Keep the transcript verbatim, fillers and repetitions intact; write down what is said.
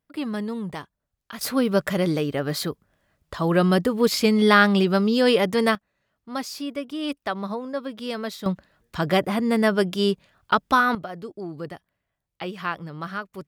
ꯃꯅꯨꯡꯗ ꯑꯁꯣꯏꯕ ꯈꯔ ꯂꯩꯔꯕꯁꯨ, ꯊꯧꯔꯝ ꯑꯗꯨꯕꯨ ꯁꯤꯟ ꯂꯥꯡꯂꯤꯕ ꯃꯤꯑꯣꯏ ꯑꯗꯨꯅ ꯃꯁꯤꯗꯒꯤ ꯇꯝꯍꯧꯅꯕꯒꯤ ꯑꯃꯁꯨꯡ ꯐꯒꯠꯍꯟꯅꯕꯒꯤ ꯑꯄꯥꯝꯕ ꯑꯗꯨ ꯎꯕꯗ ꯑꯩꯍꯥꯛꯅ ꯃꯍꯥꯛꯄꯨ